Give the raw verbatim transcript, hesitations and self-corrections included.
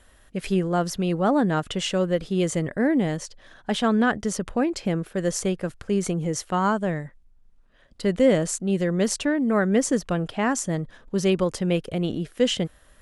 If he loves me well enough to show that he is in earnest, I shall not disappoint him for the sake of pleasing his father." To this, neither Mister nor Missus Boncassen was able to make any efficient